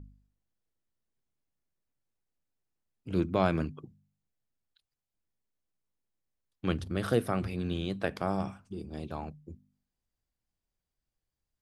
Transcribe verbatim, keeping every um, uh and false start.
รูทบอยมันเหมือนจะไม่เคยฟังเพลงนี้แต่ก็หรือไงลอง